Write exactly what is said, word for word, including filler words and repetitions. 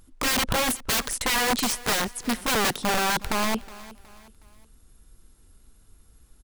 Go to post box to arrange your thoughts before making a role play.